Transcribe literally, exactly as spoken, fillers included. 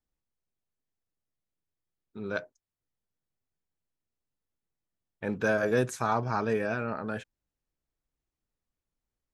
لا. انت جاي تصعبها عليا، انا انا